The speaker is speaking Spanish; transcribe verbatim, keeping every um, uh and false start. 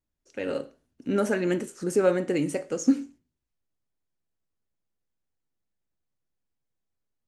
pero no se alimenta exclusivamente de insectos.